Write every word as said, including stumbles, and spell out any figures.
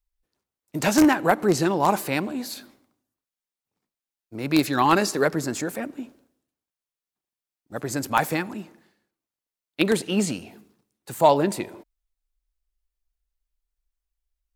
And doesn't that represent a lot of families? Maybe if you're honest, it represents your family. It represents my family. Anger's easy to fall into.